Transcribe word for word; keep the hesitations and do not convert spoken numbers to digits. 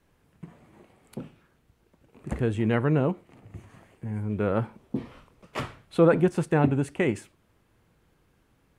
because you never know. And uh, so that gets us down to this case.